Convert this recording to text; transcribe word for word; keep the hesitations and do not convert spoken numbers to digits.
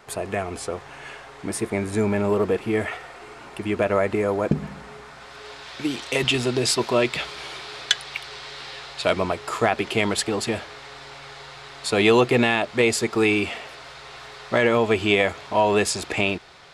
upside down. So let me see if I can zoom in a little bit here, give you a better idea of what the edges of this look like. Sorry about my crappy camera skills here. So you're looking at basically right over here, all this is paint.